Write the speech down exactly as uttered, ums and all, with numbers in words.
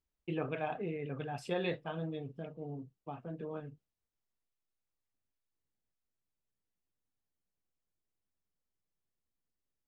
Y los, gra- eh, los glaciales también deben estar como bastante buenos.